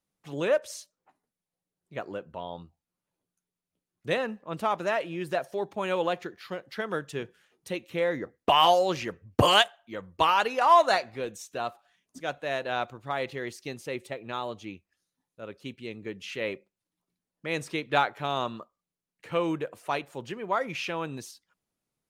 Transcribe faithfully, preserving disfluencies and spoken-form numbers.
lips, you got lip balm. Then on top of that, you use that four point oh electric tr- trimmer to take care of your balls, your butt, your body, all that good stuff. It's got that uh, proprietary skin-safe technology that'll keep you in good shape. manscaped dot com, code FIGHTFUL. Jimmy, why are you showing this